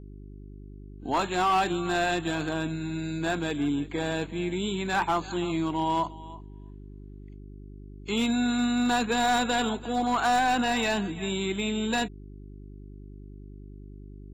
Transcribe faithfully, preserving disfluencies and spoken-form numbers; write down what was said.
وجعلنا جهنم للكافرين حصيرا إن هذا القرآن يهدي للتي